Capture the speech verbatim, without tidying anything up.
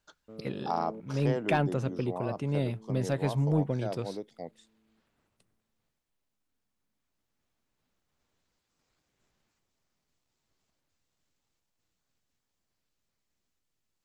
El- me Après le encanta esa début juin, película, après le tiene premier mensajes mois, faut muy rentrer avant bonitos. le trente.